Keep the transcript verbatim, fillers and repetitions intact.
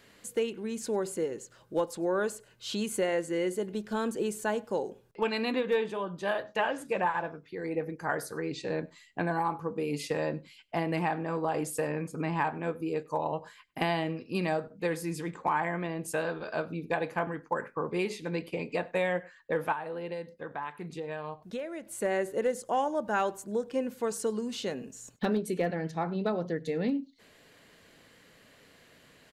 State resources. What's worse, she says, is it becomes a cycle. When an individual ju- does get out of a period of incarceration and they're on probation and they have no license and they have no vehicle, and, you know, there's these requirements of, of you've got to come report to probation and they can't get there, they're violated, they're back in jail. Garrett says it is all about looking for solutions. Coming together and talking about what they're doing.